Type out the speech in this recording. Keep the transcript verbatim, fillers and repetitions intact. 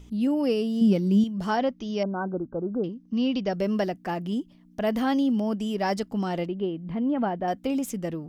ಯುಎಇಯಲ್ಲಿ ಭಾರತೀಯ ನಾಗರಿಕರಿಗೆ ನೀಡಿದ ಬೆಂಬಲಕ್ಕಾಗಿ ಪ್ರಧಾನಿ ಮೋದಿ ರಾಜಕುಮಾರರಿಗೆ ಧನ್ಯವಾದ ತಿಳಿಸಿದರು.